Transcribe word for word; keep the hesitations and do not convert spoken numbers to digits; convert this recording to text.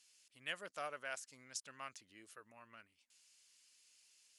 He never thought of asking Mister Montague for more money.